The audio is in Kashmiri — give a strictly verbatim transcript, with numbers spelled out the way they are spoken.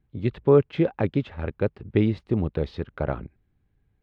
یِتھ پٲٹھۍ چھِ اکِچ حرکت بییِس تہِ مُتٲثِر کران۔